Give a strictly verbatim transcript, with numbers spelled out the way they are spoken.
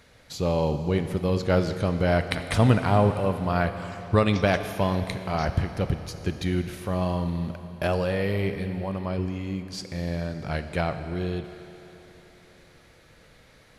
So waiting for those guys to come back. Coming out of my running back funk, uh, I picked up a, the dude from L A in one of my leagues, and I got rid